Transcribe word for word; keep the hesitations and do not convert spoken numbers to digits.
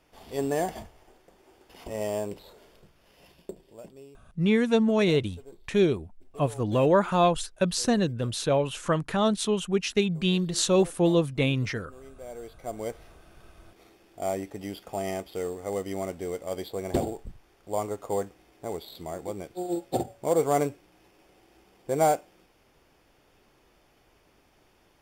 in there. And let me... Near the moiety, two of the lower house absented themselves from councils which they deemed so full of danger. Marine batteries come with. Uh, you could use clamps or however you want to do it. Obviously, I'm going to have a longer cord. That was smart, wasn't it? Motor's running. They're not